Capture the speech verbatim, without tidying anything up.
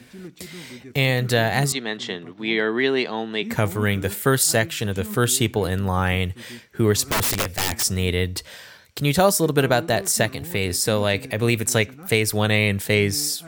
And uh, as you mentioned, we are really only covering the first section of the first people in line who are supposed to get vaccinated. Can you tell us a little bit about that second phase? So, like, I believe it's like phase one A and phase